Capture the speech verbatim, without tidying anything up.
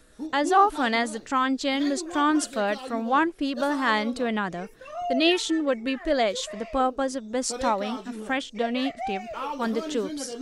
As often as the truncheon was transferred from one feeble hand to another, the nation would be pillaged for the purpose of bestowing a fresh donative on the troops.